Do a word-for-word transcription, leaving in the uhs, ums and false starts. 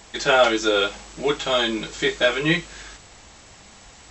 Guitar is a Woodtone Fifth Avenue.